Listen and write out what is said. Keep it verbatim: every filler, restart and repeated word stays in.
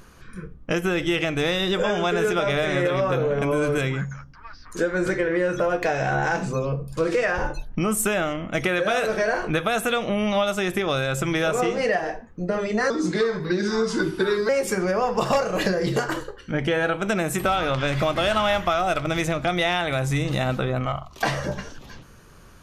Esto de aquí, gente. Yo pongo buena así para que vean. Esto de aquí. Yo pensé que el mío estaba cagadazo. ¿Por qué, ah? No sé, ¿eh? Es que después, después de hacer un, un hola soy Steve, de hacer un video así. Mira, dominando los gameplays hace tres meses, huevón, bórralo ya. Es que de repente necesito algo, como todavía no me habían pagado, de repente me dicen cambia algo así, ya todavía no.